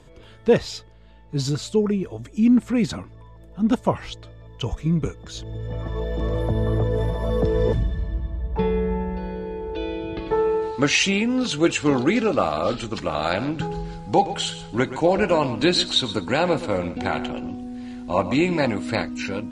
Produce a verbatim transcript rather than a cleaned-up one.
This is the story of Ian Fraser and the first talking books. Machines which will read aloud to the blind, books recorded on discs of the gramophone pattern, are being manufactured